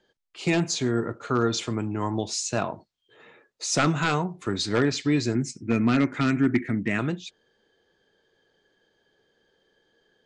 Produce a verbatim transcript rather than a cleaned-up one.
cancer occurs from a normal cell. Somehow, for various reasons, the mitochondria become damaged.